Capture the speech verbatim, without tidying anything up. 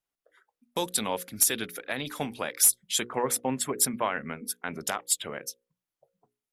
Bogdanov considered that any complex should correspond to its environment and adapt to it.